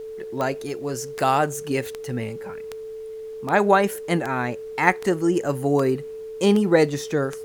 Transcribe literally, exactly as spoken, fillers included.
like it was God's gift to mankind. My wife and I actively avoid any register